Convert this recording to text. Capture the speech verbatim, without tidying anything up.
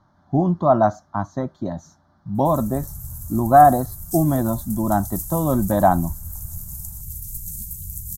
junto a las acequias, bordes, lugares húmedos durante todo el verano.